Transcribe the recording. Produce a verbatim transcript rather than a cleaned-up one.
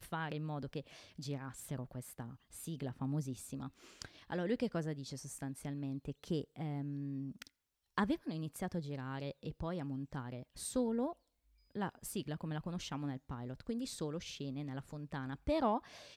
fare in modo che girassero questa sigla famosissima. Allora lui che cosa dice sostanzialmente? Che ehm, avevano iniziato a girare e poi a montare solo la sigla come la conosciamo nel pilot, quindi solo scene nella fontana, però